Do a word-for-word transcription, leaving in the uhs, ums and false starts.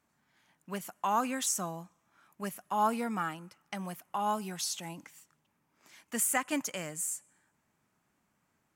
with all your soul, with all your mind, and with all your strength. The second is,